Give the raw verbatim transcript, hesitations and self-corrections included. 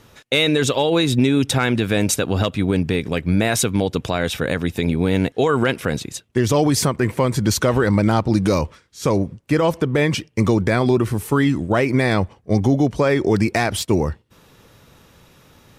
And there's always new timed events that will help you win big, like massive multipliers for everything you win, or rent frenzies. There's always something fun to discover in Monopoly Go. So get off the bench and go download it for free right now on Google Play or the App Store.